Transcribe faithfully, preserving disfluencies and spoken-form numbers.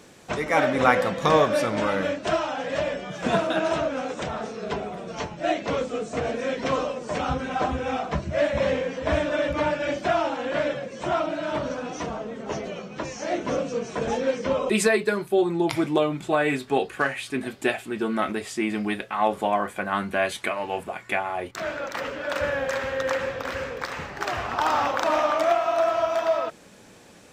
It gotta be like a pub somewhere. They say don't fall in love with lone players, but Preston have definitely done that this season with Alvaro Fernandez. Gotta love that guy.